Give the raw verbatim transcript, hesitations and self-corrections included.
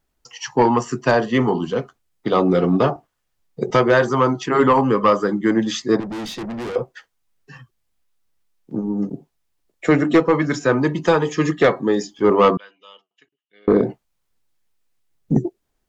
küçük olması tercihim olacak planlarımda. E, tabii her zaman için öyle olmuyor. Bazen gönül işleri değişebiliyor. Hmm, Çocuk yapabilirsem de bir tane çocuk yapmayı istiyorum abi ben de artık. E,